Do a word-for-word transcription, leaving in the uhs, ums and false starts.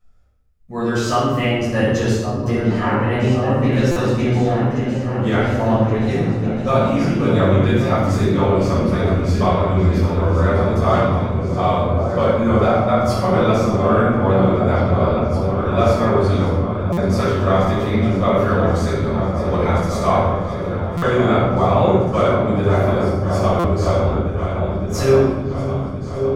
Were there some things that just didn't happen anymore because those people Yeah. no longer with you? Not easy, but yeah, we did have to say no to some things. We stopped doing some programs at the time. Um, but you know that that's probably a lesson learned more than that. Uh, the lesson learned was you know in such a drastic change, we've got to figure out say no. What has to stop. We're doing that well, but we did have to stop. So.